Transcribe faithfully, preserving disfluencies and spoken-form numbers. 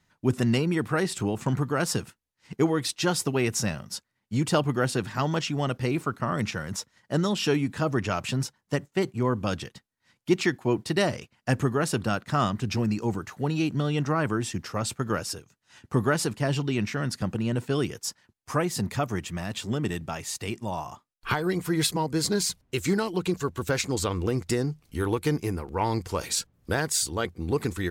with the Name Your Price tool from Progressive. It works just the way it sounds. You tell Progressive how much you want to pay for car insurance, and they'll show you coverage options that fit your budget. Get your quote today at Progressive dot com to join the over twenty-eight million drivers who trust Progressive. Progressive Casualty Insurance Company and Affiliates. Price and coverage match limited by state law. Hiring for your small business? If you're not looking for professionals on LinkedIn, you're looking in the wrong place. That's like looking for your